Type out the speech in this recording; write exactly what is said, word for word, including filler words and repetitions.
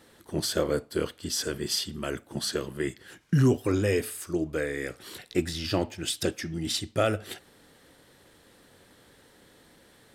Conservateur qui savait si mal conserver, hurlait Flaubert, exigeant une statue municipale